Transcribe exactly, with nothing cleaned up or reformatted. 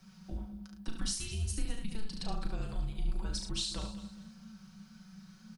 The proceedings they had begun to talk about on the inquest were stopped.